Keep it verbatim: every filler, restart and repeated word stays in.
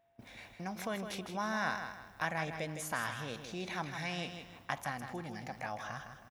น้องเฟิร์นคิดว่าอะไรเป็นสาเหตุที่ทำให้อาจารย์พูดอย่างนั้นกับเราคะ